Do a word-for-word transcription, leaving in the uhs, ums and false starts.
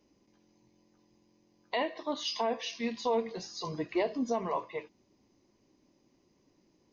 Älteres Streifspielzeug ist zum begehrten Sammelobjekt.